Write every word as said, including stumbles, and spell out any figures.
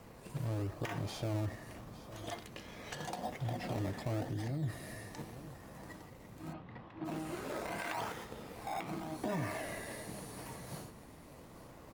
Already put in the center. I'll try my clamp again. Oh.